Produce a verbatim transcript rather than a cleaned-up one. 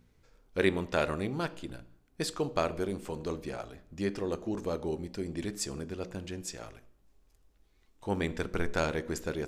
Rimontarono in macchina e scomparvero in fondo al viale, dietro la curva a gomito in direzione della tangenziale. Come interpretare questa reazione?